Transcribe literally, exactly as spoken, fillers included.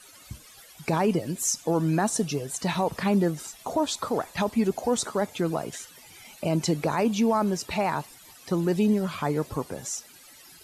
guidance or messages to help kind of course correct, help you to course correct your life and to guide you on this path to living your higher purpose.